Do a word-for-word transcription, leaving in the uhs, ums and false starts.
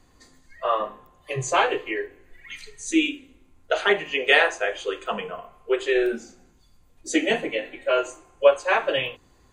Um, inside of here, you can see the hydrogen gas actually coming off, which is significant because what's happening